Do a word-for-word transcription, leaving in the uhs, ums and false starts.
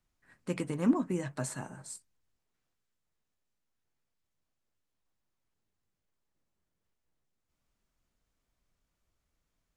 de que tenemos vidas pasadas.